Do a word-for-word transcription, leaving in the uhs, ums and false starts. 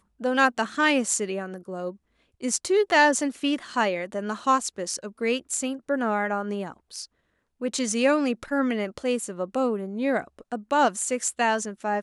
though not the highest city on the globe, is two thousand feet higher than the Hospice of Great Saint Bernard on the Alps, which is the only permanent place of abode in Europe above six thousand five